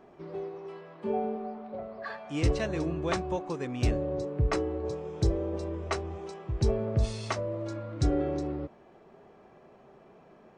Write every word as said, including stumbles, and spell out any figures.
Y échale un buen poco de miel.